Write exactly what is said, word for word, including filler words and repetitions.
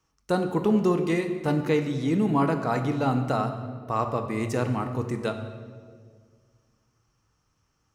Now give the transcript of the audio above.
ತನ್ ಕುಟುಂಬದವ್ರಿಗೆ ತನ್ ಕೈಲಿ ಏನೂ ಮಾಡಕ್ಕಾಗಿಲ್ಲ ಅಂತ ಪಾಪ ಬೇಜಾರ್ ಮಾಡ್ಕೋತಿದ್ದ.